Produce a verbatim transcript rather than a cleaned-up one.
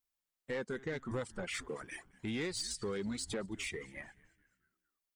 Это как в автошколе. Есть стоимость обучения.